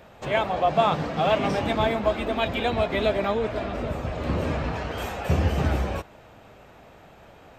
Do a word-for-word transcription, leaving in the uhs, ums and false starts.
Llegamos, papá. A ver, nos metemos ahí un poquito más quilombo, que es lo que nos gusta a nosotros.